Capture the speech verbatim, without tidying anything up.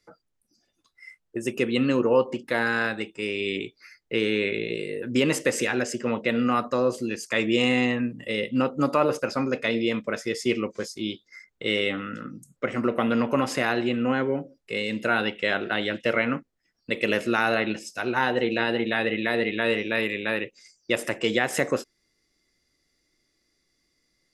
es de que bien neurótica, de que eh, bien especial, así como que no a todos les cae bien, eh, no, no todas las personas le caen bien, por así decirlo, pues sí. Eh, por ejemplo, cuando no conoce a alguien nuevo que entra de que al, ahí al terreno, de que les ladra y les está ladre y ladre y ladre y ladre y ladre y ladre y ladre y hasta que ya se acostumbra